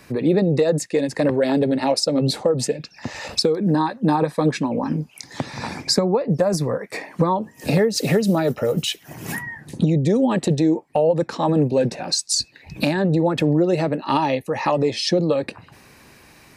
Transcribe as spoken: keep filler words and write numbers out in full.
But even dead skin is kind of random in how some absorbs it. So not, not a functional one. So what does work? Well, here's, here's my approach. You do want to do all the common blood tests, and you want to really have an eye for how they should look